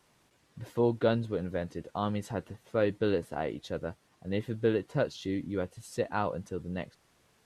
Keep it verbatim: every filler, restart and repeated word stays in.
Before guns were invented, armies had to throw bullets at each other, and if a bullet touched you, you had to sit out until the next